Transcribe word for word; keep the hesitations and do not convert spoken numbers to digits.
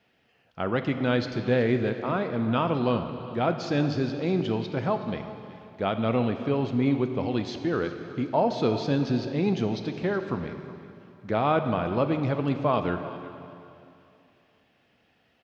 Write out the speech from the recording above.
I recognize today that I am not alone. God sends His angels to help me. God not only fills me with the Holy Spirit, He also sends His angels to care for me. God, my loving Heavenly Father,